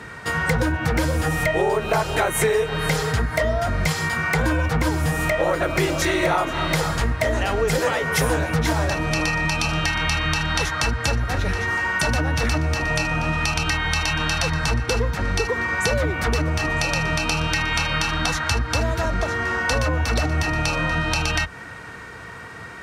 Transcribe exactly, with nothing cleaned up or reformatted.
Oh la Kazé, oh the B G M. Now we fight.